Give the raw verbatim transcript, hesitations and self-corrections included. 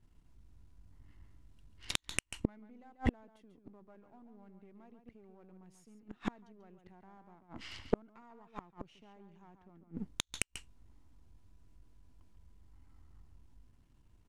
Mambila Plateau babal on wonde mari pewol masin ha diwal Taraba ɗon awa hako shayi ha ton.